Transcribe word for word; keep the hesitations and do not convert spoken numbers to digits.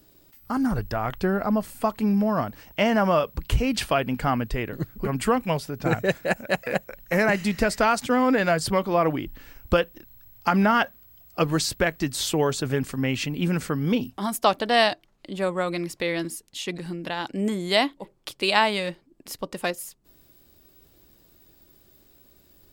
I'm not a doctor. I'm a fucking moron. And I'm a cage fighting commentator. I'm drunk most of the time. And I do testosterone and I smoke a lot of weed. But I'm not a respected source of information even for me. Han startade Joe Rogan Experience tjugohundranio och det är ju Spotifys